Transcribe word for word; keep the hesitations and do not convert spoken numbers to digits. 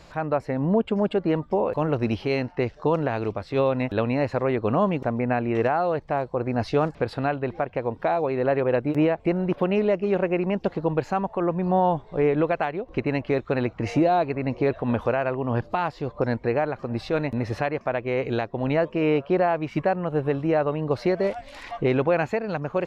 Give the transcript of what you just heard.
Trabajando hace mucho, mucho tiempo con los dirigentes, con las agrupaciones. La Unidad de Desarrollo Económico también ha liderado esta coordinación. Personal del Parque Aconcagua y del área operativa tienen disponibles aquellos requerimientos que conversamos con los mismos eh, locatarios, que tienen que ver con electricidad, que tienen que ver con mejorar algunos espacios, con entregar las condiciones necesarias para que la comunidad que quiera visitarnos desde el día domingo siete eh, lo puedan hacer en las mejores